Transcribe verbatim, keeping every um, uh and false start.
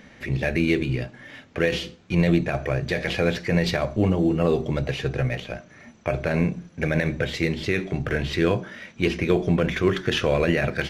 Fins ara hi havia, però és inevitable, ja que s'ha d'escanejar una a una la documentació tramesa. Per tant, demanem paciència, comprensió i estigueu convençuts que això a la llarga